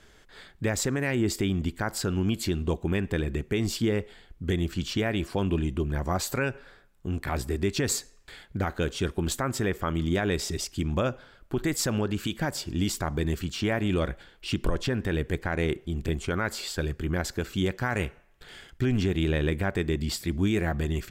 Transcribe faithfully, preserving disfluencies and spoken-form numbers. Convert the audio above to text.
De asemenea, este indicat să numiți în documentele de pensie beneficiarii fondului dumneavoastră în caz de deces. Dacă circumstanțele familiale se schimbă, puteți să modificați lista beneficiarilor și procentele pe care intenționați să le primească fiecare. Plângerile legate de distribuirea beneficiarilor